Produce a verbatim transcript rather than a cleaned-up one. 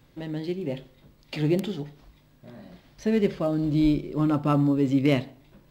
Même manger l'hiver, qui revient toujours. Ouais. Vous savez, des fois on dit on n'a pas un mauvais hiver.